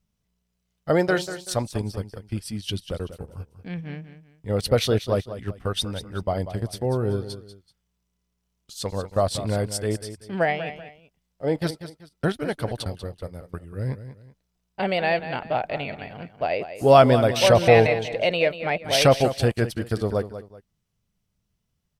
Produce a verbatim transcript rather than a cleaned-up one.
I mean, there's, there's some things like the P C is just better for. Mm-hmm. You know, especially if like your person that you're buying tickets for is somewhere across the United States. Right. I mean, because there's been a couple times where I've done that for you, right? I mean, I have not bought any of my own flights. Well, I mean, like, or shuffle managed any of my flights. Shuffle tickets because of like